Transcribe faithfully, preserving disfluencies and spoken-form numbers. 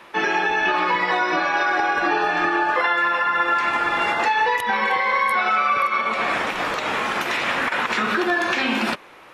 ろくばんせん